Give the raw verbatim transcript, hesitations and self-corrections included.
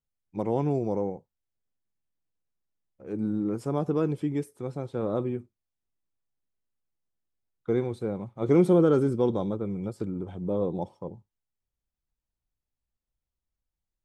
مروان ومروان. ال- سمعت بقى ان في جيست مثلا شبه ابيو. كريم اسامه، آه، كريم اسامه ده لذيذ برضه، عامه من الناس اللي بحبها مؤخرا.